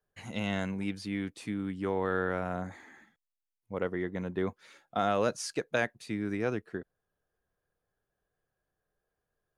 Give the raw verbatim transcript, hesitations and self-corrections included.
and leaves you to your uh, whatever you're going to do. Uh, let's skip back to the other crew.